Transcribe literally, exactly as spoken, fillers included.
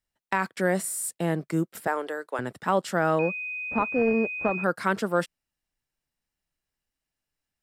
actress and Goop founder Gwyneth Paltrow talking from her controversial